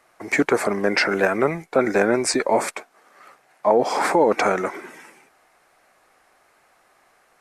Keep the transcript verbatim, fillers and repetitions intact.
Computer von Menschen lernen, dann lernen sie oft auch Vorurteile.